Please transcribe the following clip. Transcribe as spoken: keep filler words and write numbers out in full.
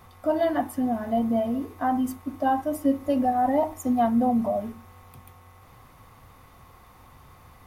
Con la nazionale dei ha disputato sette gare segnando un gol.